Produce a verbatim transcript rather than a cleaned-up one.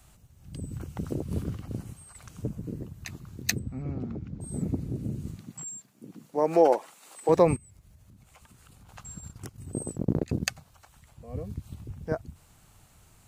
Mm. One more. Bottom. Bottom? Yeah.